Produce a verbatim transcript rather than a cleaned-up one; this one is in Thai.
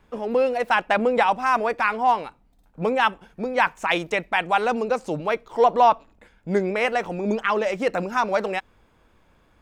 ของมึงไอสัตว์แต่มึงอย่าเอาผ้ามาไว้กลางห้องอ่ะมึงอยากมึงอยากใส่เจ็ดแปดวันแล้วมึงก็สุมไว้รอบๆหนึ่งเมตรอะไรของมึงมึงเอาเลยไอ้เหี้ยแต่มึงห้ามมาไว้ตรงเนี้ย